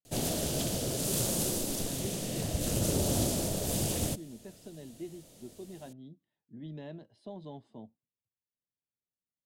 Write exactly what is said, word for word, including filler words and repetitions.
Médecine personnelle d'Éric de Poméranie, lui-même sans enfant.